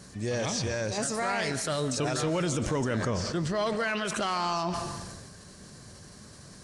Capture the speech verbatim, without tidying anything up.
Yes, oh. yes. That's right. So, so, so what is the program called? The program is called